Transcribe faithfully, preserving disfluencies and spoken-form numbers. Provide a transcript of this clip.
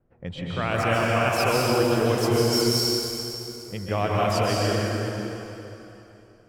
And she cries out, my soul rejoices in God my Savior,